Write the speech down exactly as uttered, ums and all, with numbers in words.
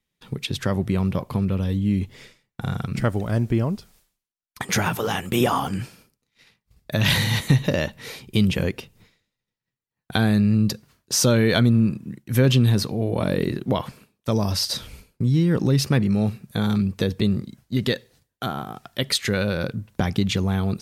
which is travel beyond dot com dot a u. Um, travel and beyond? Travel and beyond. Uh, in joke. And so, I mean, Virgin has always, well, the last year at least, maybe more, um, there's been, you get uh, extra baggage allowance